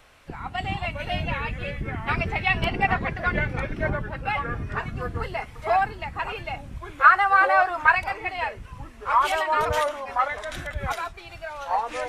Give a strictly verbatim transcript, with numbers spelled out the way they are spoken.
நாங்க சரியா நெருக்கத்தை அதுக்கு உப்பு இல்ல, சோறு இல்ல, கறி இல்ல, ஆனவான ஒரு மரக்கறி கிடையாது. அப்படி இருக்கிற